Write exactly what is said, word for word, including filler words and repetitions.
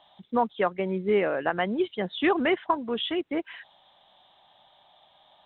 qui organisait euh, la manif, bien sûr, mais Franck Bauchet était